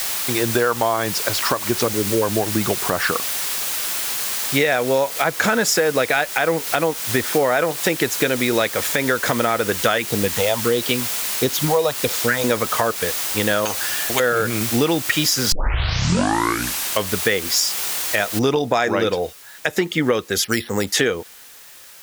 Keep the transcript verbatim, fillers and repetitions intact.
in their minds as Trump gets under more and more legal pressure? Yeah, well, I've kind of said, like, I, I don't, I don't, before, I don't think it's going to be like a finger coming out of the dike and the dam breaking. It's more like the fraying of a carpet, you know, where mm-hmm. little pieces of the base, at little by right. little. I think you wrote this recently, too.